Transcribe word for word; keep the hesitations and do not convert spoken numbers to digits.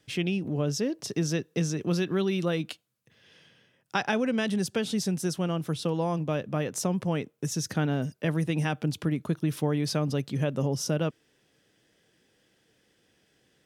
Shani, was it? Is it? Is it? Was it really like? I, I would imagine, especially since this went on for so long. By by, at some point, this is kind of everything happens pretty quickly for you. Sounds like you had the whole setup.